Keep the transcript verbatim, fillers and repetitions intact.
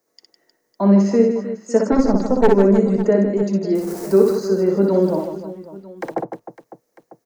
En effet, certains sont trop éloignés du thème étudié, d'autres seraient redondants.